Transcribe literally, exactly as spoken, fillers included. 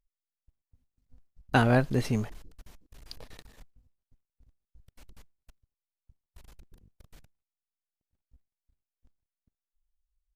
A ver, decime.